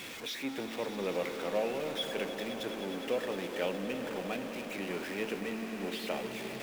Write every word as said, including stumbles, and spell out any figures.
Escrit en forma de barcarola, es caracteritza per un to radicalment romàntic i lleugerament nostàlgic.